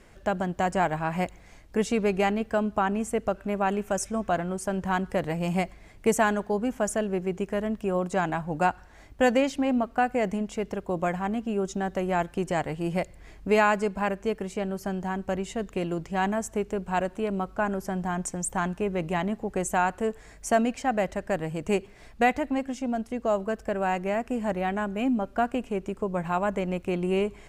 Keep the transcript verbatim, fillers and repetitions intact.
बनता जा रहा है। कृषि वैज्ञानिक कम पानी से पकने वाली फसलों पर अनुसंधान कर रहे हैं। किसानों को भी फसल विविधीकरण की ओर जाना होगा। प्रदेश में मक्का के अधीन क्षेत्र को बढ़ाने की योजना तैयार की जा रही है। वे आज भारतीय कृषि अनुसंधान परिषद के लुधियाना स्थित भारतीय मक्का अनुसंधान संस्थान के वैज्ञानिकों के साथ समीक्षा बैठक कर रहे थे। बैठक में कृषि मंत्री को अवगत करवाया गया कि हरियाणा में मक्का की खेती को बढ़ावा देने के लिए